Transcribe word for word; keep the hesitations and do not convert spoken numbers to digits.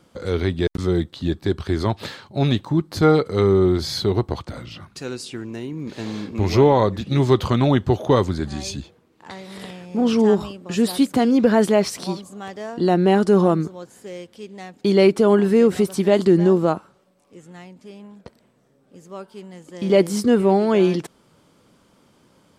Regev qui était présent. On écoute euh, ce reportage. Bonjour, dites-nous votre nom et pourquoi vous êtes ici. Bonjour, je suis Tammy Braslavski, la mère de Rom. Il a été enlevé au festival de Nova. Il a dix-neuf ans et il